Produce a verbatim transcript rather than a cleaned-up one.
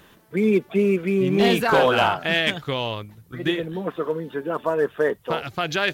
Vitivinicola. Esatto. Ecco. Vedi che il mostro comincia già a fare effetto. Fa, fa già